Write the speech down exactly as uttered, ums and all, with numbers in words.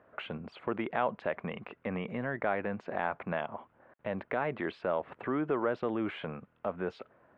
instructions for the out technique in the Inner Guidance app now and guide yourself through the resolution of this